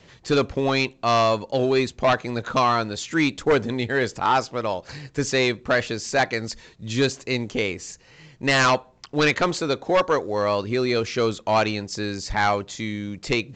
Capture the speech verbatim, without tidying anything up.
to the point of always parking the car on the street toward the nearest hospital to save precious seconds just in case. Now, when it comes to the corporate world, Helios shows audiences how to take